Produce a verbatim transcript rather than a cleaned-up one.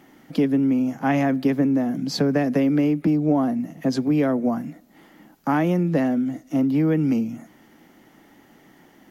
given me, I have given them, so that they may be one as we are one, I in them and you in me,